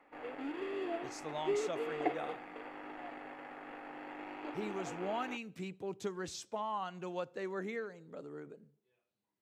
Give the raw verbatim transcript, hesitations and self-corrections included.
It's the long-suffering of God. He was wanting people to respond to what they were hearing, Brother Reuben.